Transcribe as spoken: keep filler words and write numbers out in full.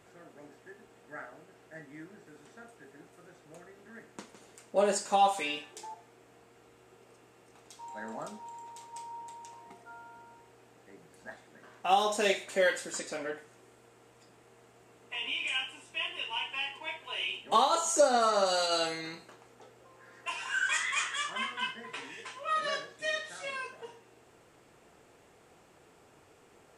Are roasted, ground, and used as a substitute for this morning drink. What is coffee? Player one? Exactly. I'll take carrots for six hundred. And he got suspended like that quickly. Awesome!